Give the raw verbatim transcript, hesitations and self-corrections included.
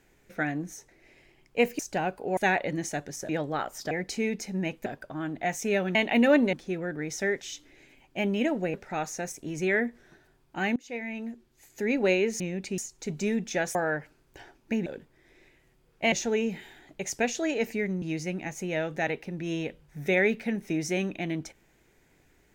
friends. If you're stuck or that in this episode, be a lot stuck or two to make the on S E O. And I know in keyword research and need a way to process easier, I'm sharing three ways new to, to do just for maybe. Initially, especially if you're using S E O, that it can be very confusing and intimidating.